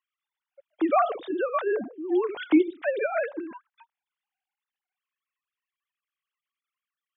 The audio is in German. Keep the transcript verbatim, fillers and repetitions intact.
Die Waffen sind aber alle nur stets eingehalten.